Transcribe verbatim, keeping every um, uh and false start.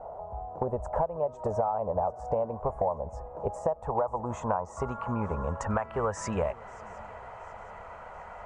With its cutting-edge design and outstanding performance, it's set to revolutionize city commuting in Temecula, C A.